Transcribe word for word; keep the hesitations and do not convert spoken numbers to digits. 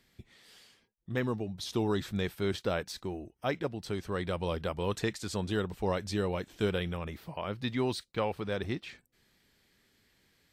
memorable stories from their first day at school. eight two two three double oh double oh. Text us on zero four eight zero eight one three nine five. Did yours go off without a hitch?